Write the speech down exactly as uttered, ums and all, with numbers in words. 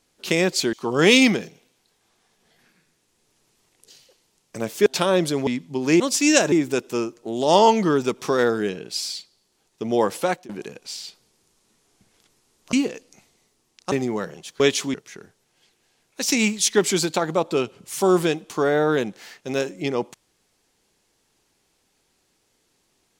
cancer, screaming. And I feel times when we believe, I don't see that, that the longer the prayer is, the more effective it is. See it anywhere in Scripture. I see scriptures that talk about the fervent prayer and, and the, you know,